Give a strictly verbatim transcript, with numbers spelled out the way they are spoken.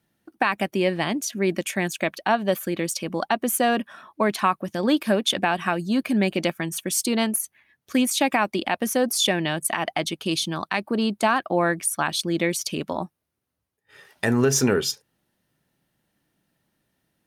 back at the event, read the transcript of this Leaders Table episode, or talk with a Lee coach about how you can make a difference for students, please check out the episode's show notes at educationalequity.org slash leaders table. And listeners,